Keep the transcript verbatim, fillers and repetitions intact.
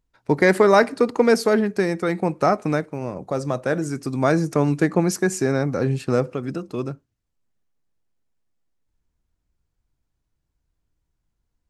Porque foi lá que tudo começou, a gente entrar em contato, né, com, com as matérias e tudo mais, então não tem como esquecer, né? A gente leva pra vida toda.